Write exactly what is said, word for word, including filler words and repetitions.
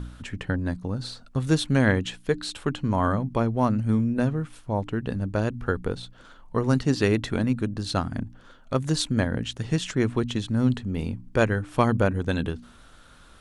returned Nicholas, of this marriage fixed for tomorrow by one who never faltered in a bad purpose, or lent his aid to any good design, of this marriage, the history of which is known to me, better, far better than it is